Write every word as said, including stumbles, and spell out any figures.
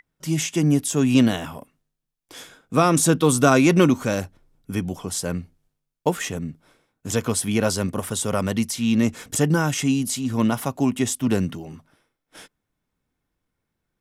ještě něco jiného. Vám se to zdá jednoduché, vybuchl jsem. Ovšem, řekl s výrazem profesora medicíny, přednášejícího na fakultě studentům.